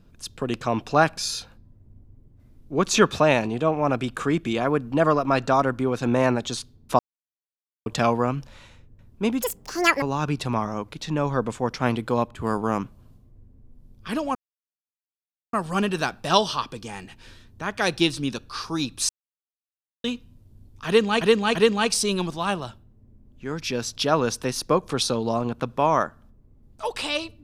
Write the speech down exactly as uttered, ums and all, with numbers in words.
It's pretty complex. What's your plan? You don't want to be creepy. I would never let my daughter be with a man that just f***ed in a hotel room. Maybe just hang out in the lobby tomorrow. Get to know her before trying to go up to her room. I don't want to run into that bellhop again. That guy gives me the creeps. I didn't like I didn't like I didn't like seeing him with Lila. You're just jealous they spoke for so long at the bar. Okay,